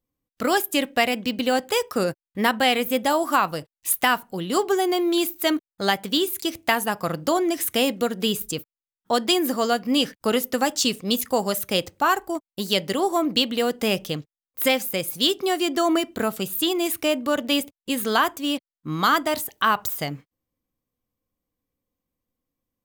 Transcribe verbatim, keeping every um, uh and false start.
Простір перед бібліотекою на березі Даугави став улюбленим місцем латвійських та закордонних скейтбордистів. Один з головних користувачів міського скейт-парку є другом бібліотеки. Це всесвітньо відомий професійний скейтбордист із Латвії Мадарс Апсе.